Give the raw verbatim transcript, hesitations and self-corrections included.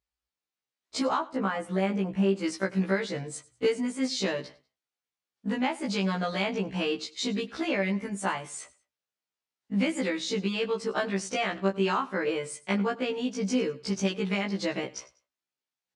To optimize landing pages for conversions, businesses should. The messaging on the landing page should be clear and concise. Visitors should be able to understand what the offer is and what they need to do to take advantage of it.